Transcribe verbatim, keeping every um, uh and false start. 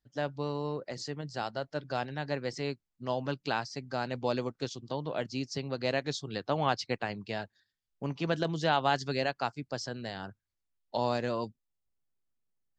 मतलब अ, ऐसे में ज्यादातर गाने ना, अगर वैसे नॉर्मल क्लासिक गाने बॉलीवुड के सुनता हूँ तो अरिजीत सिंह वगैरह के सुन लेता हूँ आज के टाइम के यार। उनकी मतलब मुझे आवाज वगैरह काफी पसंद है यार। और